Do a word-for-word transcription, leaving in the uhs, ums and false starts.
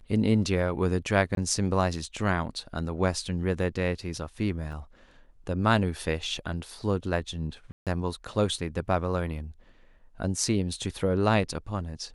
In India, where the dragon symbolizes drought and the Western river deities are female, the Manu fish and flood legend resembles closely the Babylonian, and seems to throw light upon it.